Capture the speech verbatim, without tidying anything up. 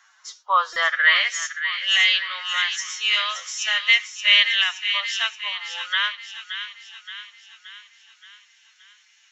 Després de res, la inhumació s'ha de fer en la fossa comuna.